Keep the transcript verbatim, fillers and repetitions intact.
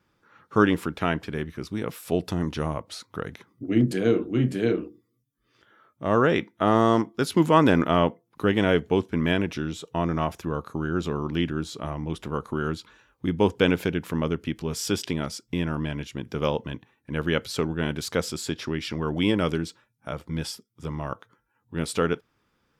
hurting for time today because we have full-time jobs, Greg. We do. We do. All right. Um, let's move on then. Uh, Greg and I have both been managers on and off through our careers, or leaders uh, most of our careers. We both benefited from other people assisting us in our management development. In every episode, we're going to discuss a situation where we and others have missed the mark. We're going to start at